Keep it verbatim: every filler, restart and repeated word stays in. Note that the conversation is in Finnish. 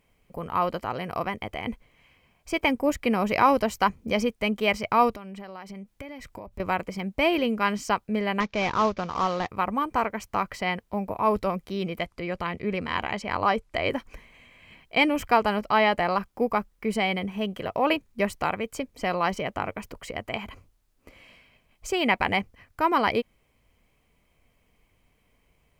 kun autotallin oven eteen. Sitten kuski nousi autosta ja sitten kiersi auton sellaisen teleskooppivartisen peilin kanssa, millä näkee auton alle varmaan tarkastaakseen, onko autoon kiinnitetty jotain ylimääräisiä laitteita. En uskaltanut ajatella, kuka kyseinen henkilö oli, jos tarvitsi sellaisia tarkastuksia tehdä. Siinäpä ne. Kamala